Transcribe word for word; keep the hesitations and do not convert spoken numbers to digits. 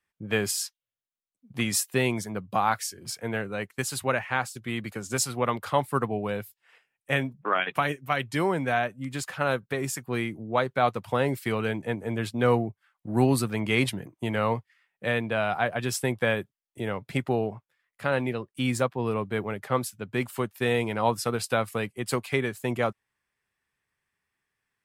this these things into boxes, and they're like, this is what it has to be because this is what I'm comfortable with. And right. by by doing that, you just kind of basically wipe out the playing field, and and, and there's no rules of engagement, you know? And uh, I, I just think that, you know, people kind of need to ease up a little bit when it comes to the Bigfoot thing and all this other stuff. Like, it's okay to think out